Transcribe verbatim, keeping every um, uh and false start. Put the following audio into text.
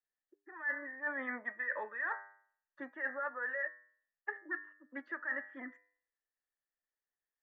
ben izlemeyeyim gibi oluyor. Ki keza böyle birçok hani film